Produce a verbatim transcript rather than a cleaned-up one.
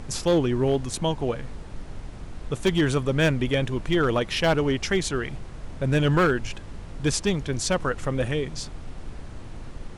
and slowly rolled the smoke away. The figures of the men began to appear like shadowy tracery, and then emerged, distinct and separate from the haze.